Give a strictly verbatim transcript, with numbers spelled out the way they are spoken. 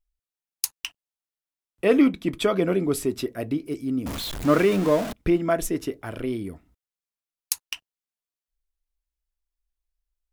Eliud Kipchoge noringo seche adi e Ineos? Noringo piny mar seche ariyo.